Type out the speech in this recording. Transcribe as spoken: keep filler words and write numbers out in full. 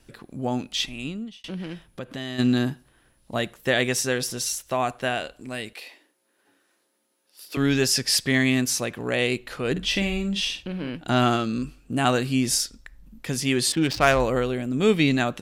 like, won't change. Mm-hmm. But then, like, there, I guess there's this thought that, like, through this experience, like, Ray could change. Mm-hmm. Um, now that he's, because he was suicidal earlier in the movie, now